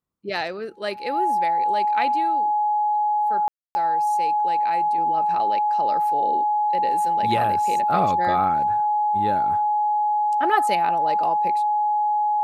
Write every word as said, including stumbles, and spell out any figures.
Yeah, it was like, it was very like, I do for Pixar's sake, like, I do love how, like, colorful it is and, like, how they paint Yes. a Oh picture. god. Yeah. I'm not saying I don't like all Pix